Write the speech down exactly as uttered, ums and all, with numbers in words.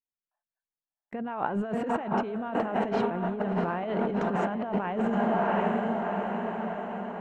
Genau, also es ist ein Thema tatsächlich bei jedem, weil interessanterweise